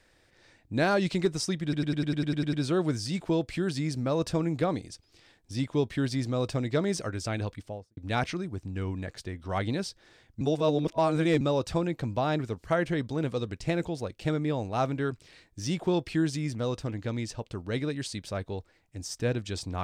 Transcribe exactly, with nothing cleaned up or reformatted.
Now you can get the sleep you deserve with ZzzQuil Pure Z's Melatonin Gummies. ZzzQuil Pure Z's Melatonin Gummies are designed to help you fall asleep naturally with no next day grogginess. Melatonin combined with a proprietary blend of other botanicals like chamomile and lavender. ZzzQuil Pure Z's Melatonin Gummies help to regulate your sleep cycle instead of just knocking